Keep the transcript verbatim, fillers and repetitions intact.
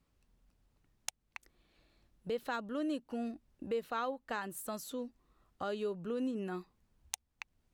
Befa bluni kun befa uka sansu oyo bluni na.